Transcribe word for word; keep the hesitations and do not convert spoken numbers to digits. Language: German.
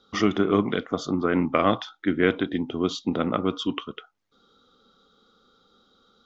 nuschelte irgendetwas in seinen Bart, gewährte den Touristen dann aber Zutritt.